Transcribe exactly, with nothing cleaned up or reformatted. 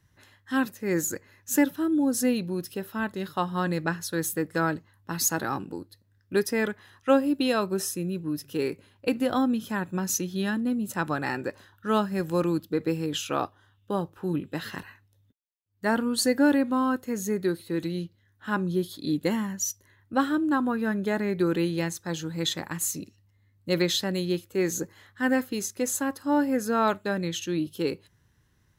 هر تز صرفاً موضعی بود که فردی خواهان بحث و استدلال بر سر آن بود. لوتر راهبی آگوستینی بود که ادعا می‌کرد مسیحیان نمی‌توانند راه ورود به بهشت را با پول بخرند. در روزگار ما تز دکتری هم یک ایده است و هم نمایانگر دوره‌ای از پژوهش اصیل. نوشتن یک تز هدفی است که صدها هزار دانشجویی که